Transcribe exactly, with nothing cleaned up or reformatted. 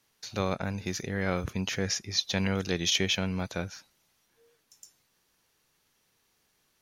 law and his area of interest is general legislation matters.